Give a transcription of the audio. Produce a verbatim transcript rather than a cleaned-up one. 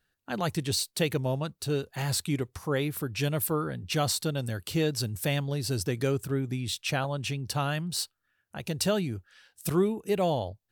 I'd like to just take a moment to ask you to pray for Jennifer and Justin and their kids and families as they go through these challenging times. I can tell you, through it all,